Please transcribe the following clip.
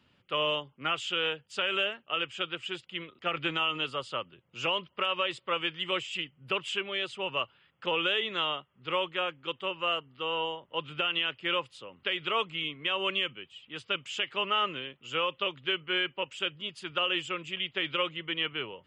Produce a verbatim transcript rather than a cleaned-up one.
to nasze cele, ale przede wszystkim kardynalne zasady. Rząd Prawa i Sprawiedliwości dotrzymuje słowa. Kolejna droga gotowa do oddania kierowcom. Tej drogi miało nie być. Jestem przekonany, że oto gdyby poprzednicy dalej rządzili, tej drogi by nie było.